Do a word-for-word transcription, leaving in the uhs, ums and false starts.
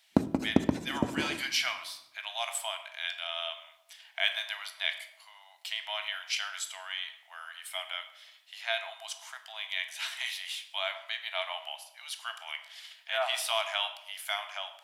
we had, they were really good shows and a lot of fun. And um, and then there was Nick, who came on here and shared a story where he found out he had almost crippling anxiety. Well, maybe not almost. It was crippling. And yeah. he sought help. He found help.